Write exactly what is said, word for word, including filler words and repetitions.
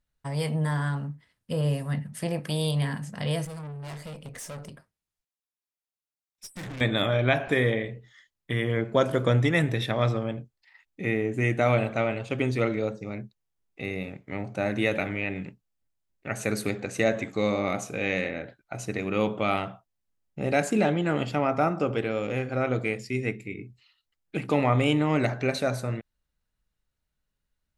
a Vietnam, eh, bueno, Filipinas, haría así como un viaje exótico. Bueno, hablaste eh, cuatro continentes ya más o menos. Eh, sí, está bueno, está bueno. Yo pienso igual que vos, igual. Eh, me gustaría también hacer sudeste asiático, hacer, hacer Europa. Eh, Brasil a mí no me llama tanto, pero es verdad lo que decís de que es como ameno, las playas son